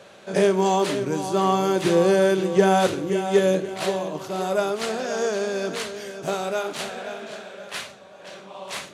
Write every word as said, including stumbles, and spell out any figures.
امام رضا دلگرمی آخرمه حرم